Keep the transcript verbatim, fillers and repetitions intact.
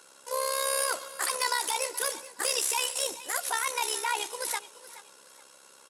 أنما غنمتم من شيء فأن لله خمسه